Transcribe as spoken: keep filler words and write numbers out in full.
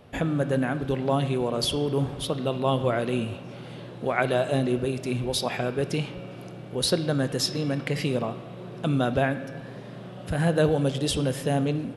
محمدا عبد الله ورسوله صلى الله عليه وعلى آل بيته وصحابته وسلم تسليما كثيرا. أما بعد، فهذا هو مجلسنا الثامن